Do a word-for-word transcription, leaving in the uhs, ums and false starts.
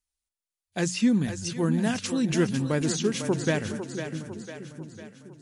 As humans, we're naturally driven by the search for better.